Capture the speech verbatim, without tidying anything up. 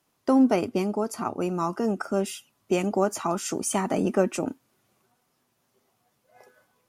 东北扁果草为毛茛科扁果草属下的一个种。